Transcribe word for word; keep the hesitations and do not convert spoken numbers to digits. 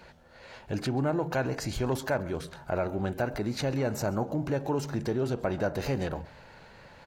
El tribunal local exigió los cambios al argumentar que dicha alianza no cumplía con los criterios de paridad de género.